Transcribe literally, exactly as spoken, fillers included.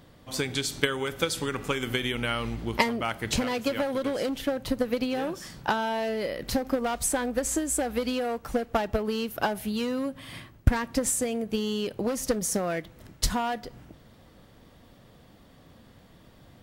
Saying just bear with us. We're going to play the video now and we'll and come back and can I give a little intro to the video? Yes. Uh, Toku Lapsang, this is a video clip, I believe, of you practicing the wisdom sword. Todd